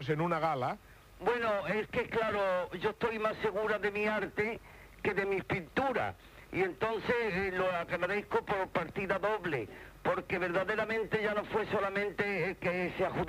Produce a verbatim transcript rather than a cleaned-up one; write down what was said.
en una gala. Bueno, es que claro, yo estoy más segura de mi arte que de mis pinturas, y entonces eh, lo agradezco por partida doble, porque verdaderamente ya no fue solamente eh, que se adjudicó